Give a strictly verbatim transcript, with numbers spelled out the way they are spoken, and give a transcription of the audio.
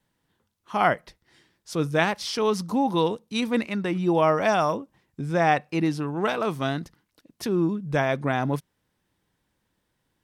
heart. So that shows Google, even in the U R L, that it is relevant to diagram of